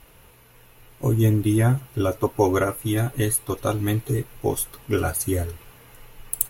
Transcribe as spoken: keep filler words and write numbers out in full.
Hoy en día la topografía es totalmente postglacial.